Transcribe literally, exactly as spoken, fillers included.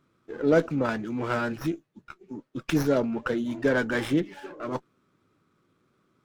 Luqman, umuhanzi ukizamuka yigaragaje